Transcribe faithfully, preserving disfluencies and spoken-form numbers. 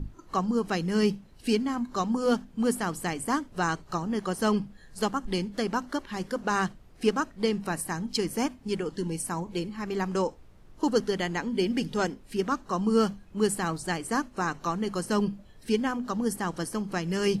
Có mưa vài nơi, phía Nam có mưa, mưa rào rải rác và có nơi có dông. Gió Bắc đến Tây Bắc cấp hai, cấp ba. Phía Bắc đêm và sáng trời rét, nhiệt độ từ mười sáu đến hai mươi lăm độ. Khu vực từ Đà Nẵng đến Bình Thuận, phía Bắc có mưa, mưa rào rải rác và có nơi có dông. Phía Nam có mưa rào và dông vài nơi.